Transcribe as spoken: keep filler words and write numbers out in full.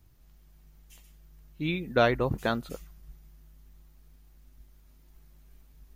He died of cancer.